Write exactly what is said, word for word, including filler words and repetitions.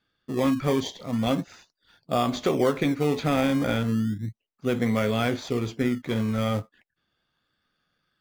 one post a month. Uh, I'm still working full time and living my life, so to speak, and uh,